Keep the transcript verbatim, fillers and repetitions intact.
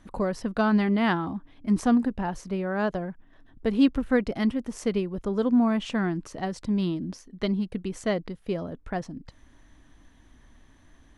of course, have gone there now, in some capacity or other, but he preferred to enter the city with a little more assurance as to means than he could be said to feel at present.